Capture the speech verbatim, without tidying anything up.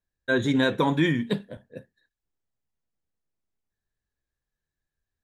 Inattendu.